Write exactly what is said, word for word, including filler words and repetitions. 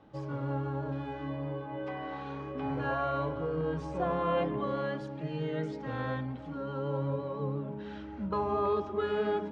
Thou whose side was pierced and flowed both with